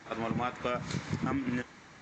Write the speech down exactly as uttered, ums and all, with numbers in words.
मालूमात का हम